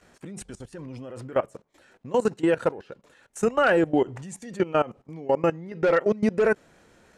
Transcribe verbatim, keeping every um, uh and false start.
в принципе, совсем нужно разбираться. Но затея хорошая. Цена его действительно, ну, она недорогая, он недорогой.